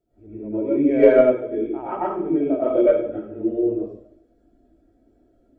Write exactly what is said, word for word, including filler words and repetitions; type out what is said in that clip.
النظرية في الأعم من الأغلب نحن